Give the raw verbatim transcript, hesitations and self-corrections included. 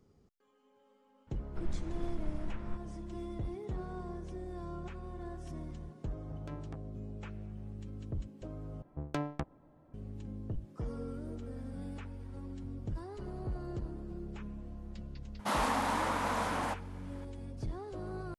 कुछ मेरे राज तेरे राज आवारा से खो गए हम कहाँ।